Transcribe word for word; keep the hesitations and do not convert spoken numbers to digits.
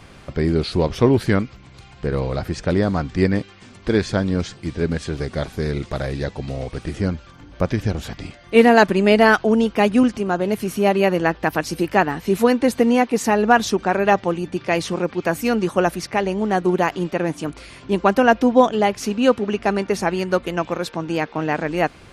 Ha pedido su absolución, pero la Fiscalía mantiene tres años y tres meses de cárcel para ella como petición. Patricia Rossetti. Era la primera, única y última beneficiaria del acta falsificada. Cifuentes tenía que salvar su carrera política y su reputación, dijo la fiscal en una dura intervención. Y en cuanto la tuvo, la exhibió públicamente sabiendo que no correspondía con la realidad.